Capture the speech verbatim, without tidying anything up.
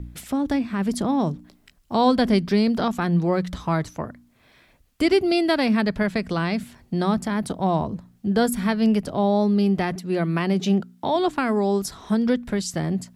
felt I have it all. All that I dreamed of and worked hard for. Did it mean that I had a perfect life? Not at all. Does having it all mean that we are managing all of our roles one hundred percent?